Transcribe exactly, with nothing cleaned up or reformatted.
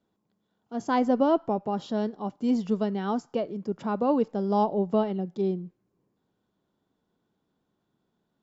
a sizeable proportion of these juveniles get into trouble with the law over and again